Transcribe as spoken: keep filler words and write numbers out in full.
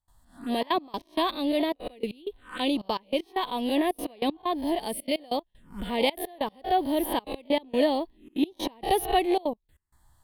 मला मागच्या अंगणात पडवी आणि बाहेरच्या अंगणात स्वयंपाकघर असलेलं भाड्याचं राहतं घर सापडल्यामुळं मी चाटच पडलो.